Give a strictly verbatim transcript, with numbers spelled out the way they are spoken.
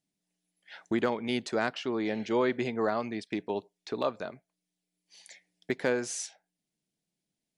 We don't need to actually enjoy being around these people to love them, because